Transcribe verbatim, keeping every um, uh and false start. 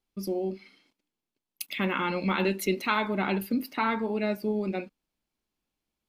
so, keine Ahnung, mal alle zehn Tage oder alle fünf Tage oder so und dann